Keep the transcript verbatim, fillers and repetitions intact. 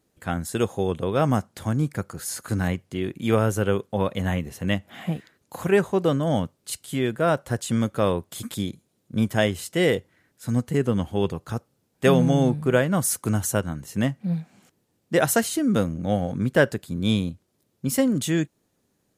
関する報道が、まあ、とにかく少ないっていう言わざるを得ないですね。はい、これほどの地球が立ち向かう危機に対してその程度の報道かって思うくらいの少なさなんですね。うん、で、朝日新聞を見たときににせんじゅう